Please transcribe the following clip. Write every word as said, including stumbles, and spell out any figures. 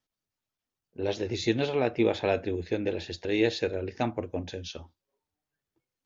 Las decisiones relativas a la atribución de las estrellas se realizan por consenso.